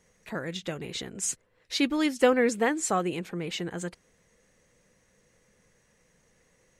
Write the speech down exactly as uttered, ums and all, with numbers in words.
encourage donations. She believes donors then saw the information as a